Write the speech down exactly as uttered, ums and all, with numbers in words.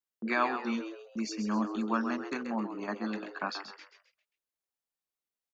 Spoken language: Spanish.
Gaudí diseñó igualmente el mobiliario de la casa.